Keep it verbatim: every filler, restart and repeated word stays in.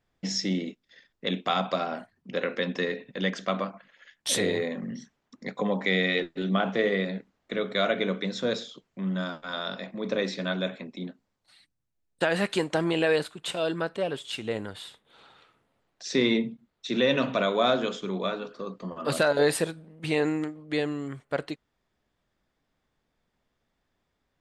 si el Papa, de repente el ex Papa. Sí, Eh, es como que el mate, creo que ahora que lo pienso, es una, es muy tradicional de Argentina. ¿sabes a quién también le había escuchado el mate? A los chilenos. Sí, chilenos, paraguayos, uruguayos, todos toman O sea, mate. debe ser bien, bien particular.